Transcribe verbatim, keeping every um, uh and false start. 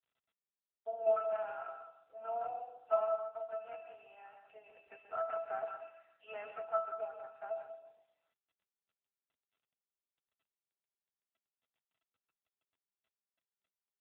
una no no no me tenía que, que se va a casar y eso cuando se va a casar.